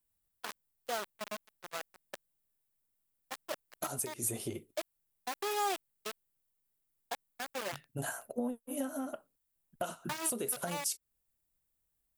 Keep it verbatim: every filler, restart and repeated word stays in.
あ、ぜひぜひ。名古屋、あ、そうです。愛知